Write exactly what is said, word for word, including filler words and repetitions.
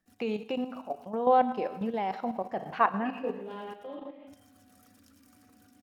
Kỳ kinh khủng luôn, kiểu như là, không có cẩn thận á. Dùng là tốt đấy.